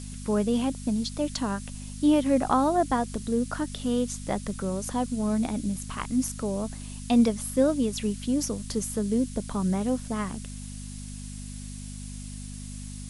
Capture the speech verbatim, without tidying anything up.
Before they had finished their talk, he had heard all about the blue cockades that the girls had worn at Miss Patten's school, and of Sylvia's refusal to salute the palmetto flag.